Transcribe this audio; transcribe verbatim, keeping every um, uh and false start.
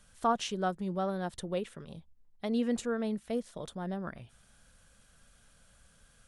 thought she loved me well enough to wait for me, and even to remain faithful to my memory.